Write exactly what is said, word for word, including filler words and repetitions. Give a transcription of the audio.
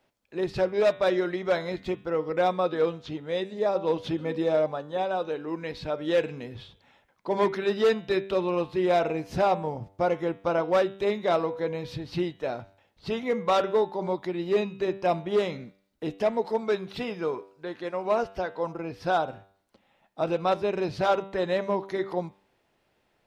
Les saluda Payo Oliva en este programa de once y media a doce y media de la mañana, de lunes a viernes. Como creyentes todos los días rezamos para que el Paraguay tenga lo que necesita. Sin embargo, como creyentes también estamos convencidos de que no basta con rezar. Además de rezar, tenemos que